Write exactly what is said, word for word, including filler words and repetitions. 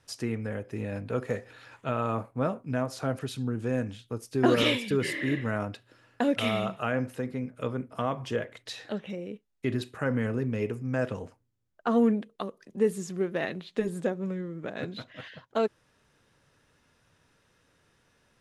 steam there at the end. Okay. Uh, well, now it's time for some revenge. Let's do a, okay. let's do a speed round. Okay. Uh, I am thinking of an object. Okay. It is primarily made of metal. Oh, oh this is revenge. This is definitely revenge. Okay.